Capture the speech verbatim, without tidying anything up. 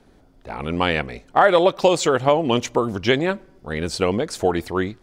down in Miami. All right, a look closer at home. Lynchburg, Virginia. Rain and snow mix, forty-three.